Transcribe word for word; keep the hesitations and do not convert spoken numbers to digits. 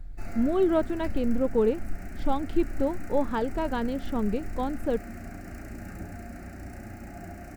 মূল রচনা কেন্দ্র করে সংক্ষিপ্ত ও হালকা গানের সঙ্গে কনসার্ট